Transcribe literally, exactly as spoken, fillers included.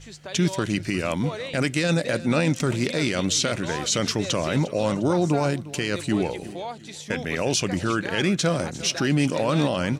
two thirty p m and again at nine thirty a m Saturday Central Time on Worldwide K F U O. It may also be heard anytime streaming online